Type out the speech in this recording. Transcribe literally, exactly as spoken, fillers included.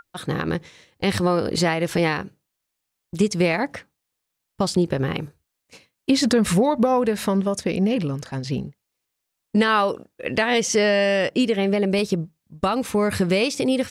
namen en gewoon zeiden van ja, dit werk past niet bij mij. Is het een voorbode van wat we in Nederland gaan zien? Nou, daar is uh, iedereen wel een beetje bang voor geweest in ieder